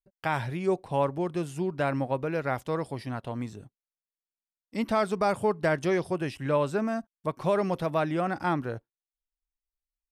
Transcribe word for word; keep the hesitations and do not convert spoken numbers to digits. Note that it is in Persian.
قهری و کاربرد زور در مقابل رفتار خشونت‌آمیزه. این طرز برخورد در جای خودش لازمه و کار متولیان امره،